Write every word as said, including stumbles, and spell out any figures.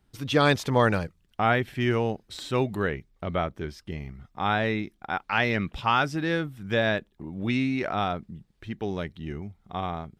The Giants tomorrow night. I feel so great about this game. I I am positive that we, uh, people like you, uh,